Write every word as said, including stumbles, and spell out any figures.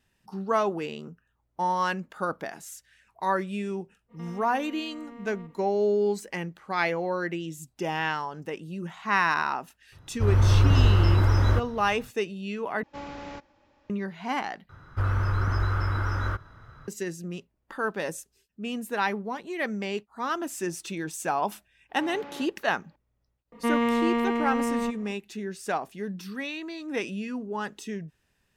growing on purpose? Are you writing the goals and priorities down that you have to achieve the life that you are in your head? This is me. Purpose means that I want you to make promises to yourself and then keep them. So keep the promises you make to yourself. You're dreaming that you want to